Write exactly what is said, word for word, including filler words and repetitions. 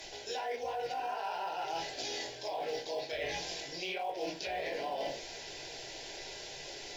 La igualdad con un convenio puntero.